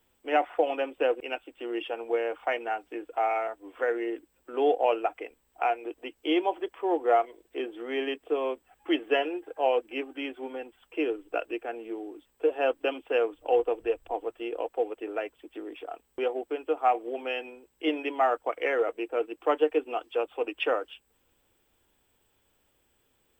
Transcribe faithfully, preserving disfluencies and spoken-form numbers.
may have found themselves in a situation where finances are very low or lacking. And the aim of the program is really to present or give these women skills that they can use to help themselves out of their poverty or poverty-like situation. We are hoping to have women in the Maraqua area because the project is not just for the church.